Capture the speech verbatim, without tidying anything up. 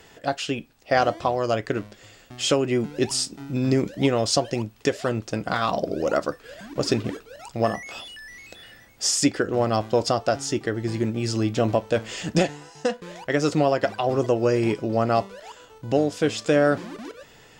actually had a power that I could have showed you it's new, you know, something different, and ow, whatever. What's in here? One up. Secret one up. Well, it's not that secret because you can easily jump up there. I guess it's more like an out of the way one up. Bullfish there.